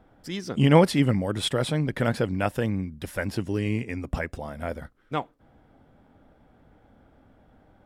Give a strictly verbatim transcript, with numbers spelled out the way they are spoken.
season. You know what's even more distressing? The Canucks have nothing defensively in the pipeline either. No.